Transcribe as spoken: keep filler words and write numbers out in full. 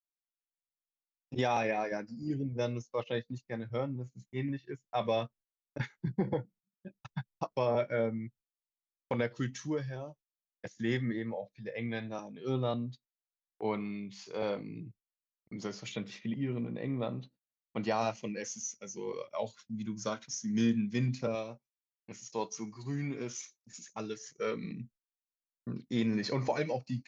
Ja, ja, ja, die Iren werden das wahrscheinlich nicht gerne hören, dass es ähnlich ist, aber, aber ähm, von der Kultur her, es leben eben auch viele Engländer in Irland und ähm, selbstverständlich viele Iren in England. Und ja, von es ist also auch, wie du gesagt hast, die milden Winter, dass es dort so grün ist, das ist alles ähm, ähnlich. Und vor allem auch die